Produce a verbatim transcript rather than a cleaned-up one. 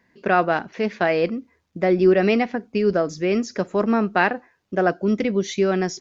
Prova fefaent del lliurament efectiu dels béns que formen part de la contribució en espècie.